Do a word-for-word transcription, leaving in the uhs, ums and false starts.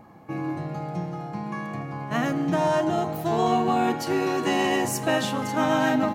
And I look forward to this special time of